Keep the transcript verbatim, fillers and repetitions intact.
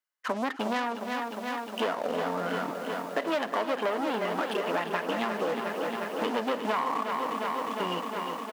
thống nhất với nhau, kiểu tất nhiên là có việc lớn thì mọi chuyện phải bàn bạc với nhau rồi, những cái việc nhỏ thì